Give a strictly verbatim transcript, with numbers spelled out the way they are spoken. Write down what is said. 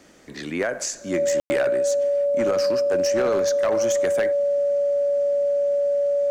exiliats i exiliades, i la suspensió de les causes que afecten